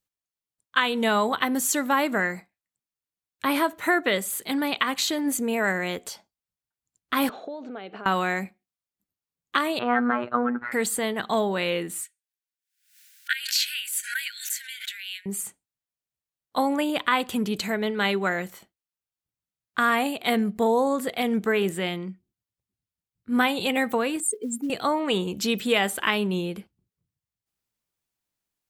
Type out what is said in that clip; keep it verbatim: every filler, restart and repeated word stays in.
I know I'm a survivor. I have purpose, and my actions mirror it. I hold my power. I am my own person always. I chase my ultimate dreams. Only I can determine my worth. I am bold and brazen. My inner voice is the only G P S I need.